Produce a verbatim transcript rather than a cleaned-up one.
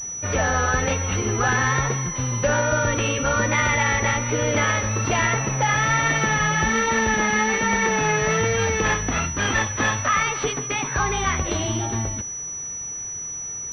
情熱はどうにもならなくなっちゃった愛してお願い